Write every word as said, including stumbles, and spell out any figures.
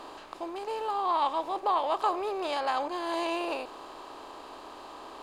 เขาไม่ได้หลอกเขาก็บอกว่าเขาไม่มีแล้วไง